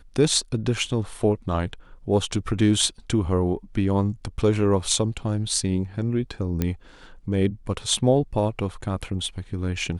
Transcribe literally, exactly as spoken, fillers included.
This additional fortnight was to produce to her, beyond the pleasure of sometimes seeing Henry Tilney, made but a small part of Catherine's speculation.